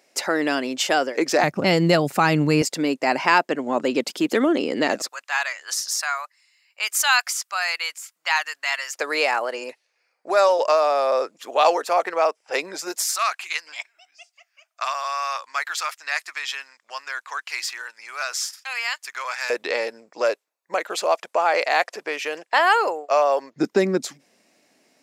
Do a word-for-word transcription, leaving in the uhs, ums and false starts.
turn on each other. Exactly. And they'll find ways to make that happen while they get to keep their money. And that's what that is. So it sucks, but it's that that is the reality. Well, uh, while we're talking about things that suck in the news, uh, Microsoft and Activision won their court case here in the U S Oh, yeah? To go ahead and let Microsoft buy Activision. Oh. Um, the thing that's